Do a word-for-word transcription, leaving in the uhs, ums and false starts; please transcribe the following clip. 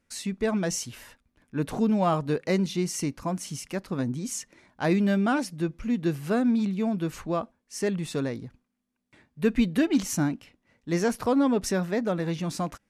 supermassif. Le trou noir de N G C trente-six quatre-vingt-dix a une masse de plus de vingt millions de fois celle du Soleil. Depuis deux mille cinq, les astronomes observaient dans les régions centrales